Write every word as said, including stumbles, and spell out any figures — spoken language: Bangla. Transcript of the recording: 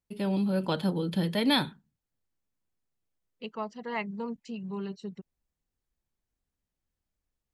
কেমন ভাবে কথা বলতে হয়, তাই না? এই কথাটা একদম ঠিক বলেছো তুমি।